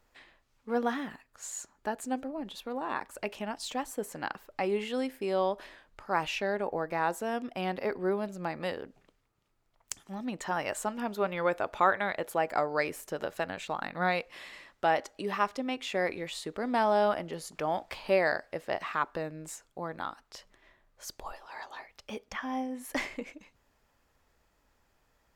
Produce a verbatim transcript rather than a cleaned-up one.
Relax. That's number one. Just relax. I cannot stress this enough. I usually feel pressure to orgasm and it ruins my mood. Let me tell you, sometimes when you're with a partner, it's like a race to the finish line, right? But you have to make sure you're super mellow and just don't care if it happens or not. Spoiler alert, it does.